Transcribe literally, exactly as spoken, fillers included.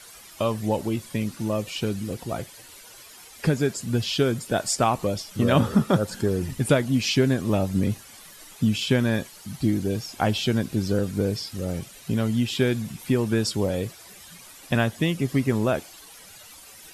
of what we think love should look like. Because it's the shoulds that stop us, you right. know? That's good. It's like, you shouldn't love me. You shouldn't do this. I shouldn't deserve this. Right. You know, you should feel this way. And I think if we can let